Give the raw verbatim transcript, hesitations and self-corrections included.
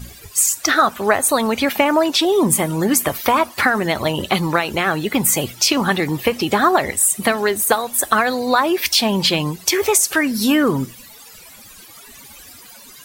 Stop wrestling with your family jeans and lose the fat permanently. And right now you can save two hundred fifty dollars. The results are life-changing. Do this for you.